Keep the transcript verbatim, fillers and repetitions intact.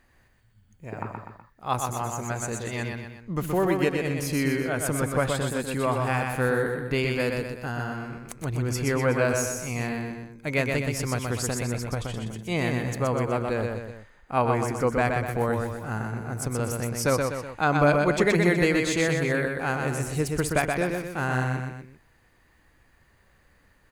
Yeah. Awesome, awesome message. And before we get into uh, some of the questions that you all had for David um, when he was here with us, and again, thank you so much for sending those questions in as well. We love to always go back and forth um, on some of those things. So, um, but what you're going to hear David share here um, is his perspective on